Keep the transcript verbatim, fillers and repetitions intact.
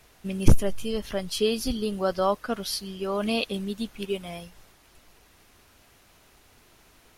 Amministrative francesi, Linguadoca, Rossiglione e Midi-Pirenei.